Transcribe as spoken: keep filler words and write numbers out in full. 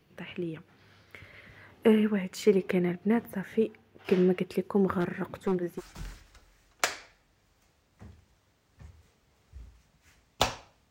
طيح ليا. ايوا هادشي اللي كان البنات. صافي كما قلت لكم غرقته مزيان.